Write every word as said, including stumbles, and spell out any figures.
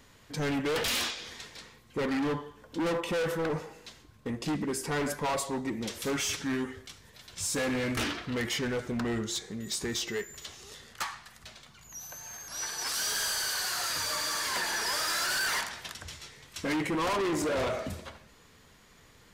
a tiny bit. You gotta be real, real careful and keep it as tight as possible, getting that first screw set in, make sure nothing moves and you stay straight. Now you can always uh,